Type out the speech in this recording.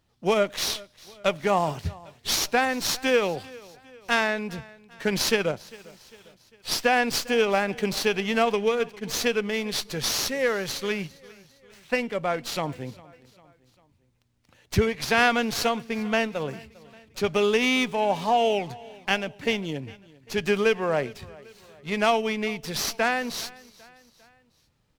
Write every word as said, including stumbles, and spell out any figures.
works of God. Stand still and consider. Stand still and consider. You know, the word consider means to seriously think about something, to examine something mentally, to believe or hold an opinion, to deliberate. You know, we need to stand